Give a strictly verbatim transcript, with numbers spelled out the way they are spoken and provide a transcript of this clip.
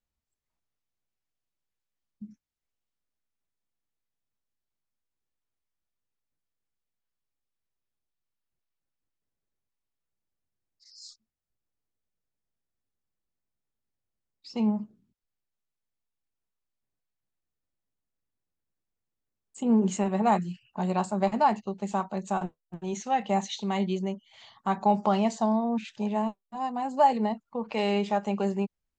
Sim, sim, isso é verdade. A geração é verdade. Se tu pensar, pensar nisso, é que assiste mais Disney acompanha são os que já é mais velho, né? Porque já tem coisa de